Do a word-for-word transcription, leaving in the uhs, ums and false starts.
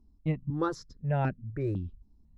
It must not be.